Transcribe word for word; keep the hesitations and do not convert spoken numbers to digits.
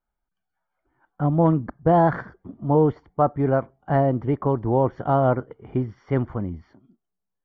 Among Bach's most popular and recorded works are his symphonies.